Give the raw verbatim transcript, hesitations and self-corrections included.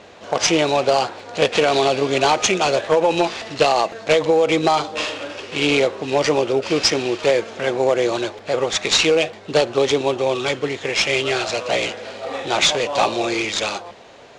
počinjemo da tretiramo na drugi način, a da probamo da pregovorima i ako možemo da uključimo u te pregovore i one evropske sile, da dođemo do najboljih rešenja za taj naš svet tamo i za